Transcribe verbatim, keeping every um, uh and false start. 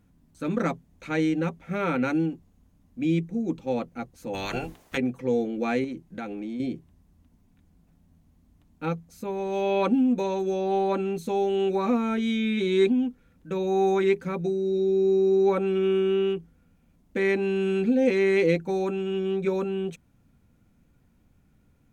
สำหรับไทยนับห้านั้นมีผู้ถอดอักษรเป็นโครงไว้ดังนี้อักษรบวรทรงไว้โดยขบวนเป็นเลขกลยนต์